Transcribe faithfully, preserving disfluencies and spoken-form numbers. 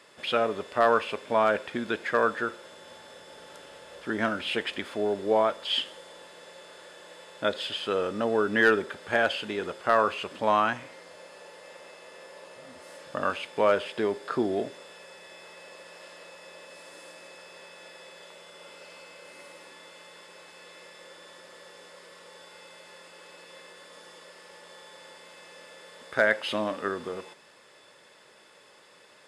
Out of the power supply to the charger, three hundred sixty-four watts. That's just, uh, nowhere near the capacity of the power supply. Power supply is still cool. Packs on, or the